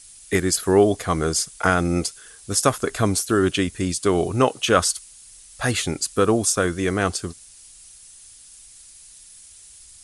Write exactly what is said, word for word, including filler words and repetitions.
it is for all comers, and the stuff that comes through a G P's door, not just patients, but also the amount of